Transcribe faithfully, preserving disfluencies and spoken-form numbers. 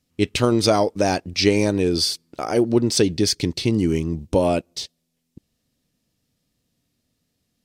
it turns out that Jan is, I wouldn't say discontinuing, but